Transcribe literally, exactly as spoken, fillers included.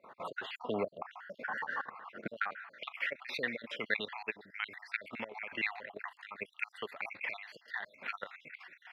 What so much of it is I have no idea what it was.